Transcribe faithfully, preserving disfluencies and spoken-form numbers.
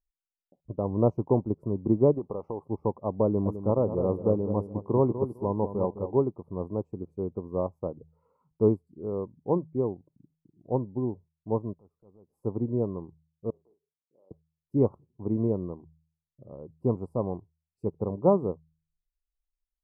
Там в нашей комплексной бригаде прошел слушок о бале-маскараде, раздали маски кроликов, слонов и алкоголиков, назначили все это в зоосаде. То есть э, он пел, он был, можно так сказать, современным, э, техвременным, э, тем же самым сектором газа,